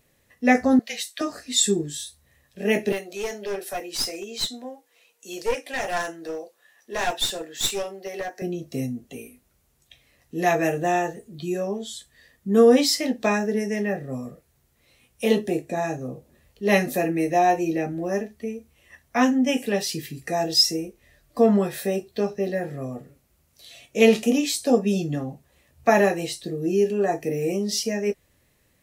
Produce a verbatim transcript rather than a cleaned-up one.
La contestó Jesús, reprendiendo el fariseísmo y declarando la absolución de la penitente. La verdad, Dios no es el padre del error. El pecado, la enfermedad y la muerte han de clasificarse como efectos del error. El Cristo vino para destruir la creencia de